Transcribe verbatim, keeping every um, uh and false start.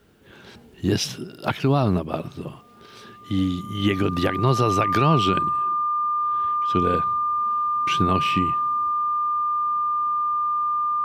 jest aktualna bardzo. I jego diagnoza zagrożeń, które przynosi